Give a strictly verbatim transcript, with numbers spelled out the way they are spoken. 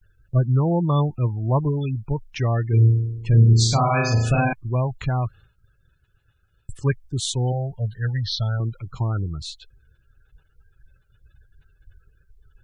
but no amount of lubberly book jargon can disguise a fact well calculated to afflict the soul of every sound economist.